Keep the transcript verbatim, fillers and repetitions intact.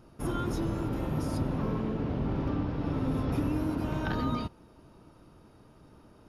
안 움직이